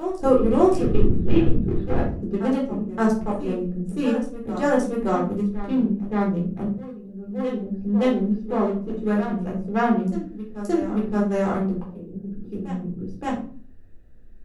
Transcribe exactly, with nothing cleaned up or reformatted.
Also, you also describe the divinity as properly conceived, a jealous regard for his human standing, and condemning historic situations and surroundings simply because they are undertaken with peculiar respect.